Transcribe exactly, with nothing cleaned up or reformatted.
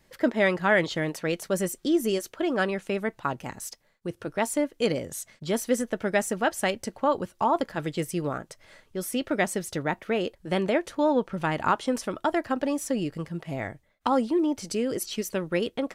If comparing car insurance rates was as easy as putting on your favorite podcast, with Progressive, it is. Just visit the Progressive website to quote with all the coverages you want. You'll see Progressive's direct rate, then their tool will provide options from other companies so you can compare. All you need to do is choose the rate and